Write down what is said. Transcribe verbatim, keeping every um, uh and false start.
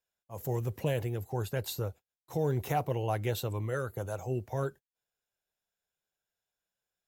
uh, for the planting. Of course, that's the corn capital, I guess, of America, that whole part.